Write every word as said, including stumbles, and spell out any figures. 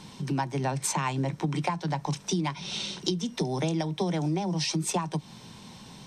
dell'Alzheimer, pubblicato da Cortina Editore. L'autore è un neuroscienziato